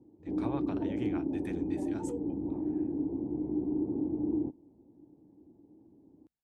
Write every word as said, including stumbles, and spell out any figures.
で、川から湯気が出てるんですよ、あそこ。